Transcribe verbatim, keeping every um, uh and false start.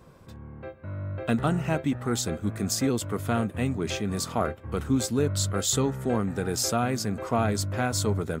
An unhappy person who conceals profound anguish in his heart but whose lips are so formed that his sighs and cries pass over them